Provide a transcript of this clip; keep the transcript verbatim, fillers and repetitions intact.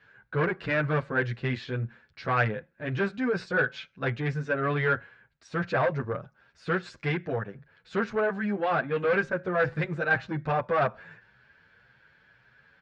Go to Canva for Education, try it, and just do a search. Like Jason said earlier, search algebra, search skateboarding, search whatever you want. You'll notice that there are things that actually pop up.